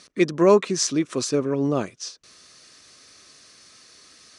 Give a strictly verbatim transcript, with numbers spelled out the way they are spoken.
It broke his sleep for several nights.